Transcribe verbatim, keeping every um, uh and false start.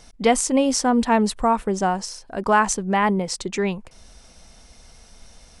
Destiny sometimes proffers us a glass of madness to drink.